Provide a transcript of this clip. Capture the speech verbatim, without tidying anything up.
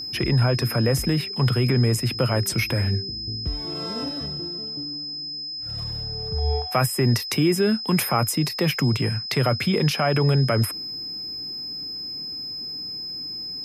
Inhalte verlässlich und regelmäßig bereitzustellen. Was sind These und Fazit der Studie? Therapieentscheidungen beim